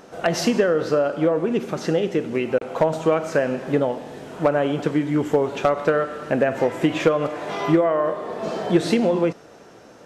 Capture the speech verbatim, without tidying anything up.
I see there's uh, you are really fascinated with uh, constructs, and you know, when I interviewed you for character and then for fiction, you are you seem always